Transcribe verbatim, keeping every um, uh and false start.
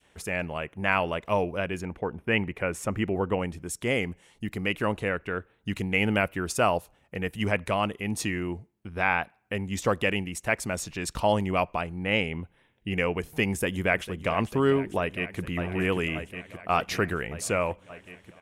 understand like now like, oh, that is an important thing because some people were going to this game. You can make your own character. You can name them after yourself. And if you had gone into that and you start getting these text messages calling you out by name, you know, with things that you've actually gone through, like it could be really uh, triggering. So